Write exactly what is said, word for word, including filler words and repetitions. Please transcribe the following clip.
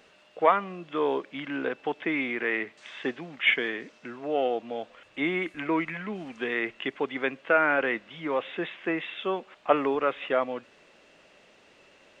Quando il potere seduce l'uomo e lo illude che può diventare Dio a se stesso, allora siamo